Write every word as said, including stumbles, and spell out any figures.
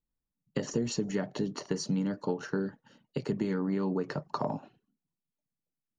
If they're subjected to this meaner culture, it could be a real wake-up call.